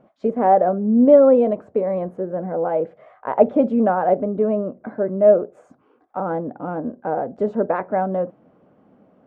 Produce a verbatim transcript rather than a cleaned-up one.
She's had a million experiences in her life. I, I kid you not, I've been doing her notes on, on uh, just her background notes.